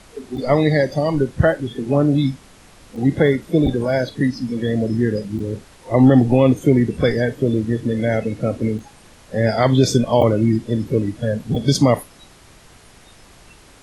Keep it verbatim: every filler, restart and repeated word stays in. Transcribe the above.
I only had time to practice for one week. And we played Philly the last preseason game of the year that year. I remember going to Philly to play at Philly against McNabb and company. And I was just in awe that we in Philly. And this is my